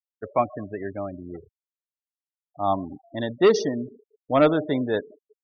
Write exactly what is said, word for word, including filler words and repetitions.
or functions that you're going to use. Um, in addition, one other thing that